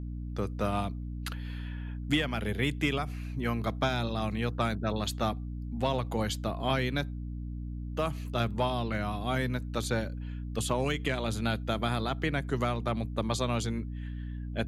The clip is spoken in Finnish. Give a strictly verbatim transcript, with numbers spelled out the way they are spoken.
tota, viemäriritila, jonka päällä on jotain tällaista valkoista ainetta tai vaaleaa ainetta. Se tuossa oikealla se näyttää vähän läpinäkyvältä, mutta mä sanoisin, että